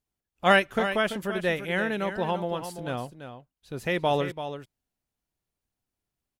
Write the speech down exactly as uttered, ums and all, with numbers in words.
All right, quick All right, question quick for today. Question for Aaron today. in Aaron Oklahoma, Oklahoma wants, to, know, wants to know. Says, hey, ballers. Says, hey, ballers.